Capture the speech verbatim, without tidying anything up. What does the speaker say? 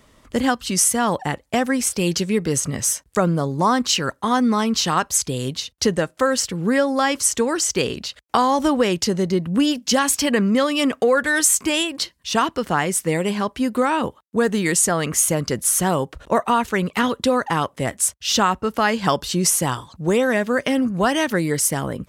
that helps you sell at every stage of your business. From the launch your online shop stage to the first real-life store stage, all the way to the did we just hit a million orders stage. Shopify's there to help you grow. Whether you're selling scented soap or offering outdoor outfits, Shopify helps you sell. Wherever and whatever you're selling,